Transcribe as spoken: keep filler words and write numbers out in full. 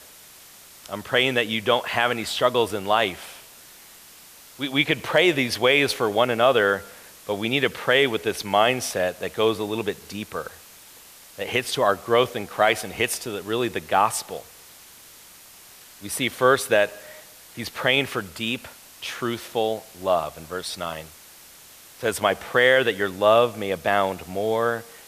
I'm praying that you don't have any struggles in life. We, we could pray these ways for one another, but we need to pray with this mindset that goes a little bit deeper, that hits to our growth in Christ and hits to the, really the gospel. We see first that he's praying for deep, truthful love in verse nine. It says, my prayer that your love may abound more